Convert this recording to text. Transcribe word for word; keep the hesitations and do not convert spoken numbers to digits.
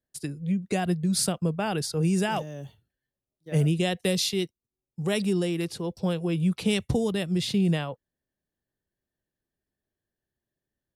You got to do something about it. So he's out. Yeah. Yeah. And he got that shit regulated to a point where you can't pull that machine out